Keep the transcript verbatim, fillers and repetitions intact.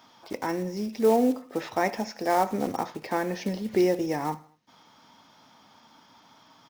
Die Ansiedlung befreiter Sklaven im afrikanischen Liberia.